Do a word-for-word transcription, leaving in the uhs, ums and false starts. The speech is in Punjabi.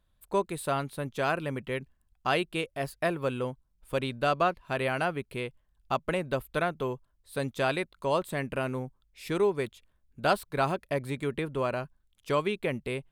ਇਫਕੋ ਕਿਸਾਨ ਸੰਚਾਰ ਲਿਮਿਟਿਡ ਆਈ ਕੇ ਐੱਸ ਐੱਲ ਵੱਲੋਂ ਫਰੀਦਾਬਾਦ, ਹਰਿਆਣਾ ਵਿਖੇ ਆਪਣੇ ਦਫ਼ਤਰਾਂ ਤੋਂ ਸੰਚਾਲਿਤ ਕਾਲ ਸੈਂਟਰਾਂ ਨੂੰ ਸ਼ੁਰੂ ਵਿੱਚ ਦਸ ਗ੍ਰਾਹਕ ਐਗਜ਼ੀਕਿਊਟਿਵ ਦੁਆਰਾ ਚੌਵੀ ਘੰਟੇ